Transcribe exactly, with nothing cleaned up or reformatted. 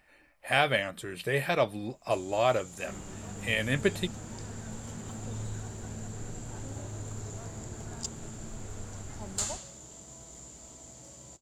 have answers. They had a, a lot of them. And in particular,